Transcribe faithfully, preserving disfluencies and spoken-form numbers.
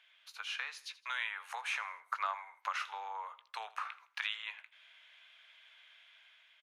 сто шесть. Ну и, в общем, к нам пошло топ три